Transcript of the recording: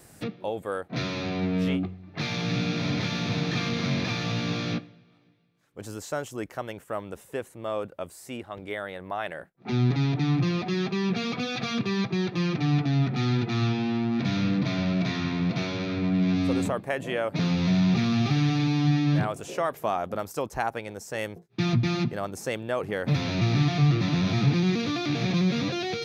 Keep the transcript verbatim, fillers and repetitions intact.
over G, which is essentially coming from the fifth mode of C Hungarian minor. So this arpeggio now is a sharp five, but I'm still tapping in the same, you know, on the same note here.